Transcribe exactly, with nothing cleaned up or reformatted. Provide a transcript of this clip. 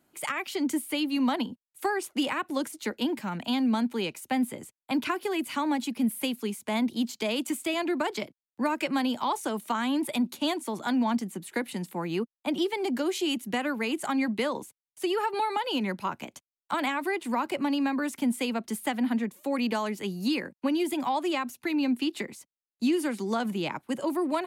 Take action to save you money. First, the app looks at your income and monthly expenses and calculates how much you can safely spend each day to stay under budget. Rocket Money also finds and cancels unwanted subscriptions for you and even negotiates better rates on your bills, so you have more money in your pocket. On average, Rocket Money members can save up to seven hundred forty dollars a year when using all the app's premium features. Users love the app with over one